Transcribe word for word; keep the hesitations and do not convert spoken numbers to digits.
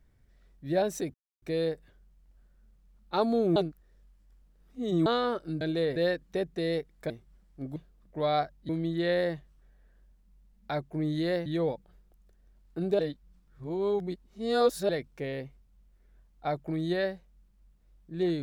Wianseke amu tete kura yumiye akunye yo nde hobi hioseke akunye le